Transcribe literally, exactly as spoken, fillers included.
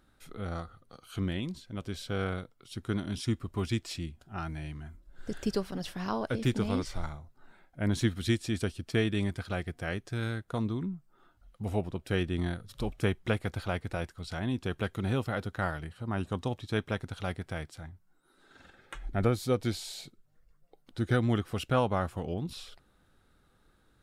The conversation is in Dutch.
uh, gemeens. En dat is, uh, ze kunnen een superpositie aannemen. De titel van het verhaal. De titel van het verhaal. En een superpositie is dat je twee dingen tegelijkertijd uh, kan doen. Bijvoorbeeld op twee dingen, op twee plekken tegelijkertijd kan zijn. Die twee plekken kunnen heel ver uit elkaar liggen, maar je kan toch op die twee plekken tegelijkertijd zijn. Nou, dat is, dat is natuurlijk heel moeilijk voorspelbaar voor ons.